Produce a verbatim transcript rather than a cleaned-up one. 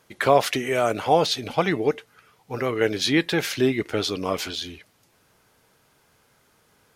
Sie kaufte ihr ein Haus in Hollywood und organisierte Pflegepersonal für sie.